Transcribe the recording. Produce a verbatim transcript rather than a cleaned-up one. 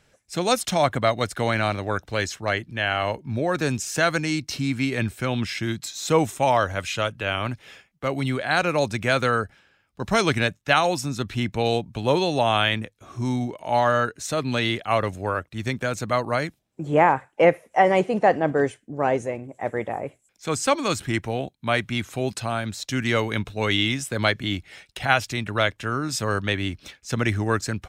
So let's talk about what's going on in the workplace right now. More than seventy T V and film shoots so far have shut down. But when you add it all together, we're probably looking at thousands of people below the line who are suddenly out of work. Do you think that's about right? Yeah, if and I think that number's rising every day. So some of those people might be full-time studio employees. They might be casting directors or maybe somebody who works in